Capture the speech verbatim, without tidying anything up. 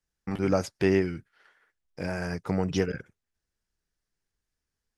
de l'aspect, euh, euh, comment dire,